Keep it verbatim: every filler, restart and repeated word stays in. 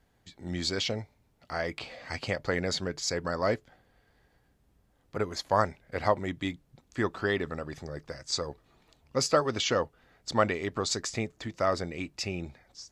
musician. I, I can't play an instrument to save my life, but it was fun. It helped me be feel creative and everything like that. So let's start with the show. It's Monday, April sixteenth, two thousand eighteen. It's